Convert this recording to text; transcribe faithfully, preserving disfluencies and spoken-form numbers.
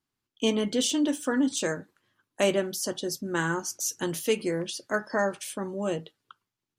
In addition to furniture, items such as masks and figures are carved from wood.